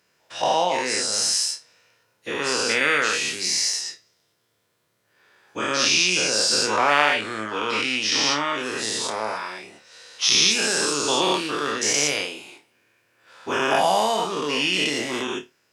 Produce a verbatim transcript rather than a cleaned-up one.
Paul's, it was Mary's. When Jesus died, when he joined this line, Jesus was on the day when all believed